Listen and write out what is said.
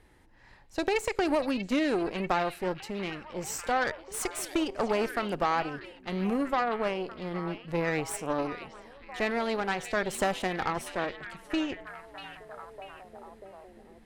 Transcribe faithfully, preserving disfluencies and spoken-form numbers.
So basically what we do in biofield tuning is start six feet away from the body and move our way in very slowly. Generally when I start a session, I'll start at the feet,